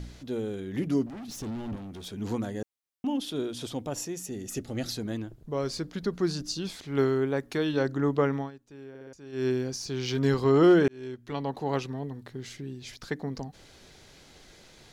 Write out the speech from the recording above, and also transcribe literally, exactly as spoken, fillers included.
de Ludobus, donc de ce nouveau magasin. Comment se, se sont passées ces, ces premières semaines ? Bah, c'est plutôt positif. Le, l'accueil a globalement été assez, assez généreux et plein d'encouragement, donc je suis, je suis très content.